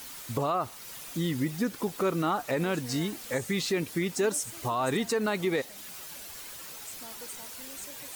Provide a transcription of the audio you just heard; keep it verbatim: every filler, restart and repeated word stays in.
ಬಾ, ಈ ವಿದ್ಯುತ್ ಕುಕ್ಕರ್ನ ಎನರ್ಜಿ ಎಫಿಷಿಯೆಂಟ್ ಫೀಚರ್ಸ್ ಭಾರಿ ಚೆನ್ನಾಗಿವೆ.